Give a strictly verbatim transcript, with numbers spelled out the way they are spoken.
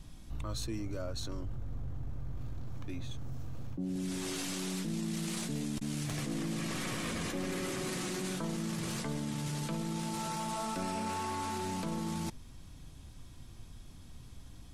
I'll see you guys soon. Peace.